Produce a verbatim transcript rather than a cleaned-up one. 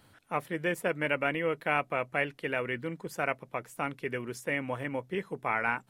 افریدی صاحب مهرباني وکړه په پایل کې لاوریدونکو سره په پا پاکستان کې د ورستۍ مهمو پیښو په اړه